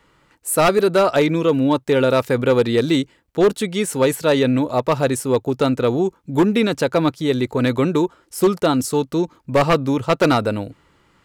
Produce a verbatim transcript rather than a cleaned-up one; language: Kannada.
ಸಾವಿರದ ಐನೂರ ಮೂವತ್ತೇಳರ ಫೆಬ್ರವರಿಯಲ್ಲಿ, ಪೋರ್ಚುಗೀಸ್ ವೈಸ್ರಾಯ್ಯನ್ನು ಅಪಹರಿಸುವ ಕುತಂತ್ರವು ಗುಂಡಿನ ಚಕಮಕಿಯಲ್ಲಿ ಕೊನೆಗೊಂಡು ಸುಲ್ತಾನ್ ಸೋತು, ಬಹಾದ್ದೂರ್ ಹತನಾದನು.